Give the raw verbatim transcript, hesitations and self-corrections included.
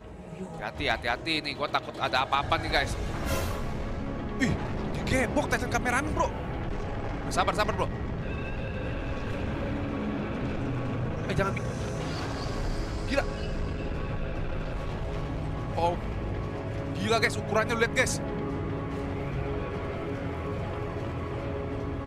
Hati-hati, hati-hati nih. Gue takut ada apa-apa nih guys. Ih, digebok Titan kameramen bro. Sabar, sabar bro. Eh jangan. Gila. Oh, gila guys, ukurannya lihat guys.